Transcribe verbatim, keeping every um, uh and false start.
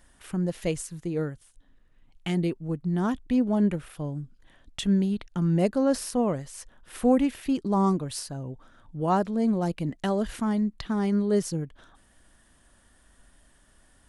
from the face of the earth, and it would not be wonderful to meet a megalosaurus forty feet long or so, waddling like an elephantine lizard